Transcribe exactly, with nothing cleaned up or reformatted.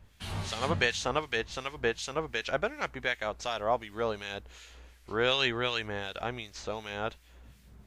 Son of a bitch, son of a bitch, son of a bitch, son of a bitch. I better not be back outside or I'll be really mad. Really, really mad. I mean so mad.